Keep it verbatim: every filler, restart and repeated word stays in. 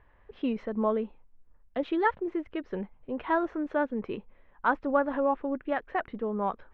"Thank you," said Molly, and she left Missus Gibson in careless uncertainty as to whether her offer would be accepted or not.